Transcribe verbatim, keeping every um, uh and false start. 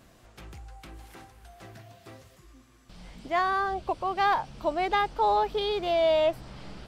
じゃーん、ここがコメダコーヒーです。